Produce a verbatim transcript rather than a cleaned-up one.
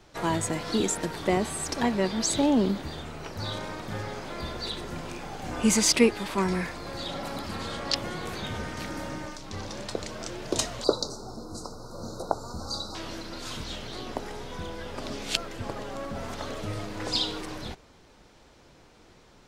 Plaza, he is the best I've ever seen. He's a street performer.